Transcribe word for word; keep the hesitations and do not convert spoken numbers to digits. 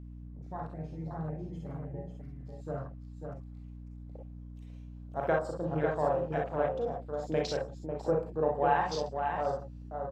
processing by using it. So, so. I've got something here called a heat collector. This makes a quick little blast of